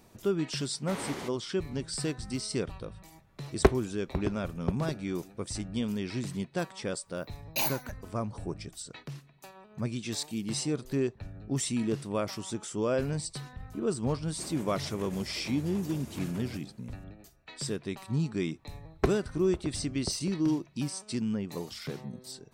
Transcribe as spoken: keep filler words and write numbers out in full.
готовить шестнадцать волшебных секс-десертов, используя кулинарную магию в повседневной жизни так часто, как вам хочется. Магические десерты усилят вашу сексуальность и возможности вашего мужчины в интимной жизни. С этой книгой вы откроете в себе силу истинной волшебницы.